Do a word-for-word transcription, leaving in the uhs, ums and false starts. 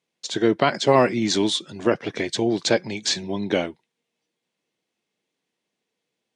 to go back to our easels and replicate all the techniques in one go.